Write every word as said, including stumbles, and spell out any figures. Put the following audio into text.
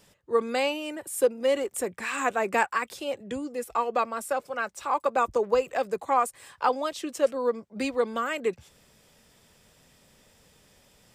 Remain submitted to God. Like, God, I can't do this all by myself. When I talk about the weight of the cross, I want you to be, be reminded